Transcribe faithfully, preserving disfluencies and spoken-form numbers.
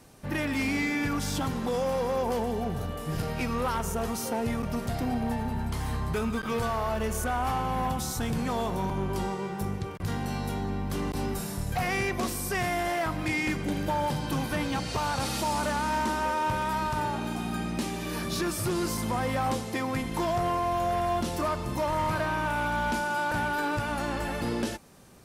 Ele o chamou e Lázaro saiu do túmulo, dando glórias ao Senhor. Ei, você, amigo morto, venha para fora. Jesus vai ao teu encontro agora.